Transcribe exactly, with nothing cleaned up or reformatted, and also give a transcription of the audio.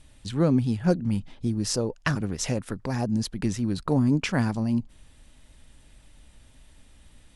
his room, he hugged me. He was so out of his head for gladness because he was going traveling.